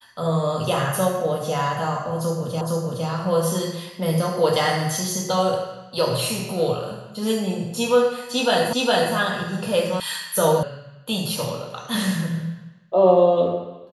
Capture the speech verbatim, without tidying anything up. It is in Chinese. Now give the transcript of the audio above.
呃，亚洲国家到欧洲国家、欧洲国家或者是美洲国家，你其实都有去过了，就是你基本基本基本上已经可以说走地球了吧？呃，